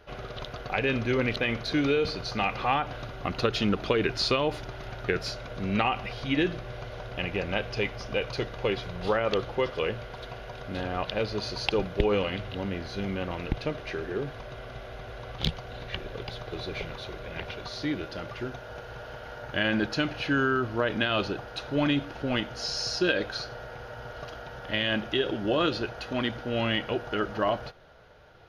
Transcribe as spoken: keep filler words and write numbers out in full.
I didn't do anything to this. It's not hot. I'm touching the plate itself. It's not heated. And again, that takes that took place rather quickly. Now, as this is still boiling, let me zoom in on the temperature here. Actually, let's position it so we can actually see the temperature. And the temperature right now is at twenty point six, and it was at twenty point, oh, there it dropped.